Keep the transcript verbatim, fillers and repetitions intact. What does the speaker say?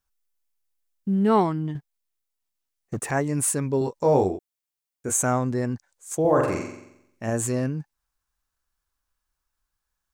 Non. Italian symbol O, the sound in forty, as in